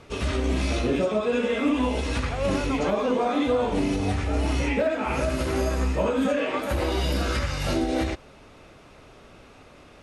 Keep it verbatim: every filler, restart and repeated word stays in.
El zapatero de grupo, llevando Juanito, venga, ¡pónganse!